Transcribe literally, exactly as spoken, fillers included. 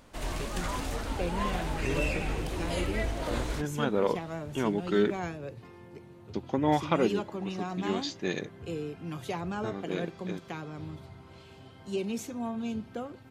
何年前だろう。今僕この春にここ卒業して、なので、え